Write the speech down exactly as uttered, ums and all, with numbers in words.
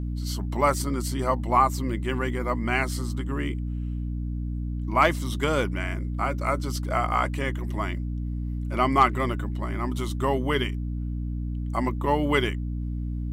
Just a blessing to see her blossom and get ready to get her master's degree. Life is good, man. I, I just, I, I can't complain. And I'm not going to complain. I'm going to just go with it. I'm going to go with it.